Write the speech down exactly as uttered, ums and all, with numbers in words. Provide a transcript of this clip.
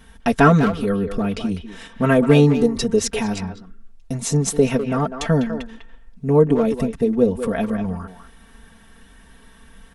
"I found them here," replied he, "when I reined into this chasm, and since they have not turned, nor do I think they will forevermore."